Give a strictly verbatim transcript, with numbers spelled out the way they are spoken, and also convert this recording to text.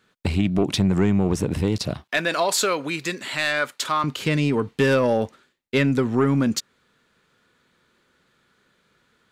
he walked in the room or was at the theater. And then also, we didn't have Tom Kenny or Bill in the room until